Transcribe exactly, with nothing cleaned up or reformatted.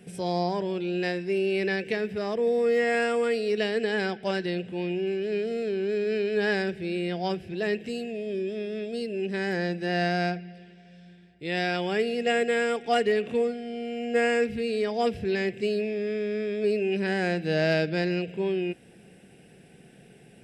صاروا الذين كفروا يا ويلنا قد كنا في غفلة من هذا يا ويلنا قد كنا في غفلة من هذا بل كنا